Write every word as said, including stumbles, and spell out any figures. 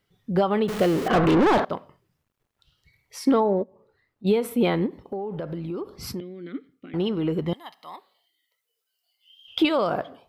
கவனித்தல் அப்படின்னு அர்த்தம். ஸ்னோ எஸ்என்ஓடபிள்யூ ஸ்னோனா பனி விழுகுதுன்னு அர்த்தம். கியூர்